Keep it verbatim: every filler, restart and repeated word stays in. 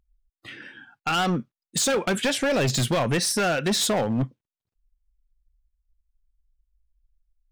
Um, so I've just realised as well, this uh, this song